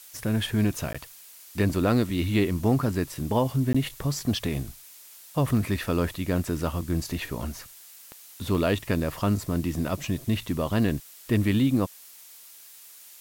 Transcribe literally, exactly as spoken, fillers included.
ist eine schöne Zeit. Denn solange wir hier im Bunker sitzen, brauchen wir nicht Posten stehen. Hoffentlich verläuft die ganze Sache günstig für uns. So leicht kann der Franzmann diesen Abschnitt nicht überrennen, denn wir liegen auf